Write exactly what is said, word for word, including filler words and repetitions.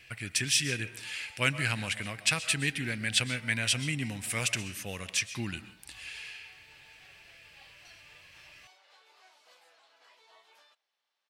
markedet tilsiger det. Brøndby har måske nok tabt til Midtjylland, men, som, men er som minimum første udfordrer til guldet.